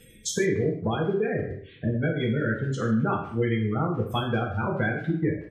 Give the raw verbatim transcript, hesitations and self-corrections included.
Stable by the day, and many Americans are not waiting around to find out how bad it could get.